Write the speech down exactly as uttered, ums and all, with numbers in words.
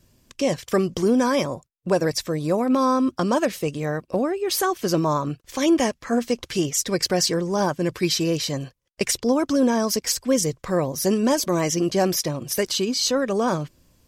gift from Blue Nile. Whether it's for your mom, a mother figure, or yourself as a mom, find that perfect piece to express your love and appreciation. Explore Blue Nile's exquisite pearls and mesmerizing gemstones that she's sure to love.